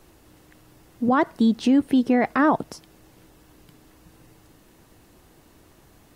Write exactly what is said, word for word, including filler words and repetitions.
What did you figure out?